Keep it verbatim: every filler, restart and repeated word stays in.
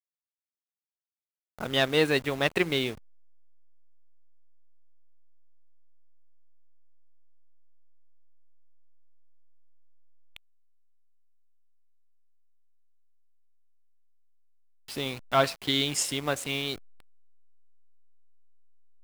A minha mesa é de um metro e meio. Sim, acho que em cima, assim,